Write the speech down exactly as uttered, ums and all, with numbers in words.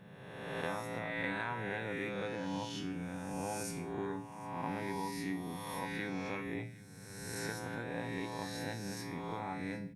اي نعم هو مريض بدأ ان هو هو مسجون وعمال يبصي وخطير ومش عارف ايه، بس يا اسطى فجأة يلاقيه عرسان ماسك الكورة عريان